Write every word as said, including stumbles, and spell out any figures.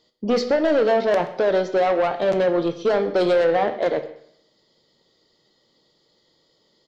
Dispone de dos reactores de agua en ebullición de General Electric.